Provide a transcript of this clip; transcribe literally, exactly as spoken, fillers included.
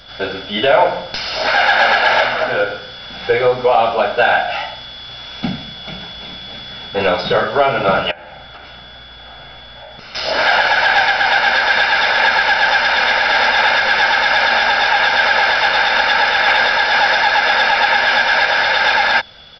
There's the feet out. Big old glob like that. And I'll start running on you.